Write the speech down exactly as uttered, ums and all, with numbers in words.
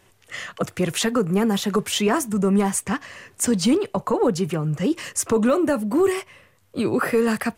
Od pierwszego dnia naszego przyjazdu do miasta co dzień około dziewiątej spogląda w górę i uchyla kapelusz.